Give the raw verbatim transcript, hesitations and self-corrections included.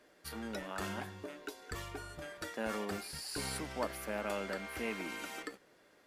semua. Terus support Feral dan Feby.